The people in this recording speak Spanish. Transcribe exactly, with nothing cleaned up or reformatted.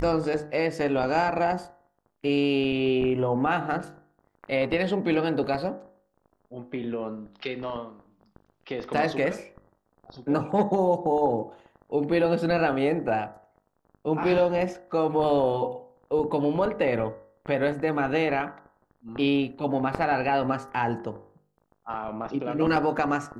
Entonces ese lo agarras y lo majas. Eh, ¿tienes un pilón en tu casa? Un pilón que no... que es como ¿Sabes qué azúcar. es? Azúcar. No, un pilón es una herramienta. Un pilón Ah, es como, o como un moltero, pero es de madera mm, y como más alargado, más alto. ah, más Y tiene una plano. boca más